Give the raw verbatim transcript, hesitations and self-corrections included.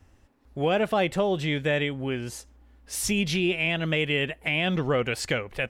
What if I told you that it was C G animated and rotoscoped at